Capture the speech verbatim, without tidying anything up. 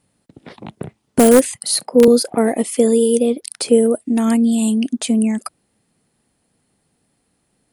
Both schools are affiliated to Nanyang Junior College.